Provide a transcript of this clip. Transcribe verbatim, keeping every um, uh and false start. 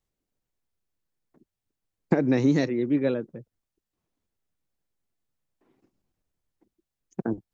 नहीं यार, ये भी गलत है।